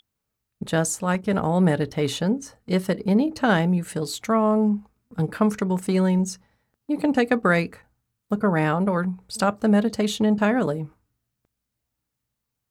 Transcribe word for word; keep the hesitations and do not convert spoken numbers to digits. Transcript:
Just like in all meditations, if at any time you feel strong, uncomfortable feelings, you can take a break, look around, or stop the meditation entirely.